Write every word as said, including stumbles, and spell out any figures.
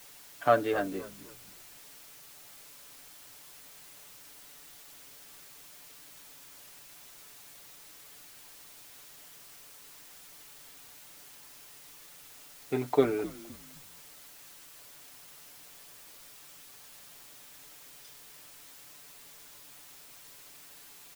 हाँ जी, हाँ जी। बिल्कुल।